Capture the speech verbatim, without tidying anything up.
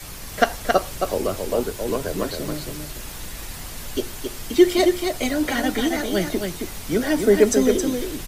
Cut, cut, hold on, hold on, hold on, hold on. You can't, you can't, it don't gotta be that way. You have freedom to leave.